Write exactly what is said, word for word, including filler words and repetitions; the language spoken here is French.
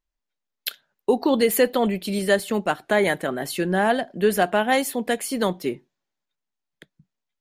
Au cours des sept ans d'utilisation par Thai International, deux appareils sont accidentés.